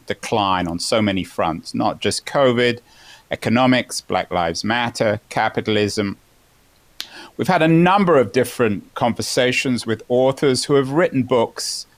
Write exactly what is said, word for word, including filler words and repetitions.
decline on so many fronts, not just COVID, economics, Black Lives Matter, capitalism. We've had a number of different conversations with authors who have written books